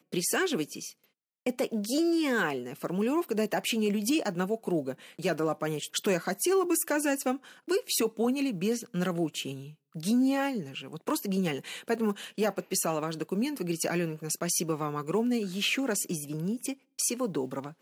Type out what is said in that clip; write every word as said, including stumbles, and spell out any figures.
Присаживайтесь. Это гениальная формулировка, да, это общение людей одного круга. Я дала понять, что я хотела бы сказать вам. Вы все поняли без нравоучений. Гениально же, вот просто гениально. Поэтому я подписала ваш документ. Вы говорите: Алена Викторовна, спасибо вам огромное. Еще раз извините. Всего доброго.